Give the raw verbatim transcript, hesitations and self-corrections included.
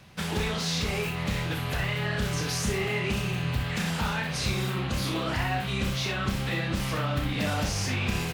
We'll shake the fans of city. Our tunes will have you jumping from your seat.